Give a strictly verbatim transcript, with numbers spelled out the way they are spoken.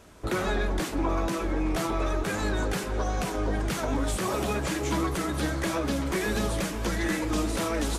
Мало вина, мой сон за чуть-чуть утекал. Видел слепые глаза, я